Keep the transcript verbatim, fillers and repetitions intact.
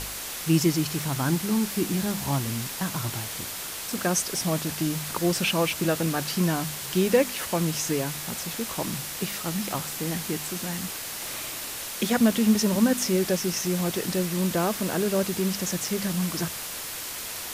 wie sie sich die Verwandlung für ihre Rollen erarbeiten. Zu Gast ist heute die große Schauspielerin Martina Gedeck. Ich freue mich sehr. Herzlich willkommen. Ich freue mich auch sehr, hier zu sein. Ich habe natürlich ein bisschen rumerzählt, dass ich Sie heute interviewen darf. Und alle Leute, denen ich das erzählt habe, haben gesagt,